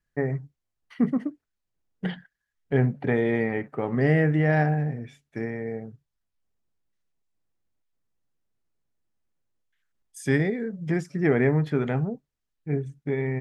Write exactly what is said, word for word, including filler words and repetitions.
Eh, entre comedia, este, sí, ¿crees que llevaría mucho drama? Este,